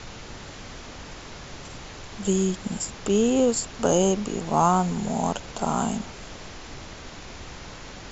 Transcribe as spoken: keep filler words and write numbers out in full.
бритни спирс бейби ван мор тайм